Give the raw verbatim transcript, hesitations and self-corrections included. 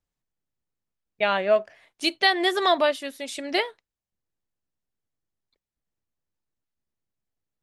Ya yok. Cidden ne zaman başlıyorsun şimdi?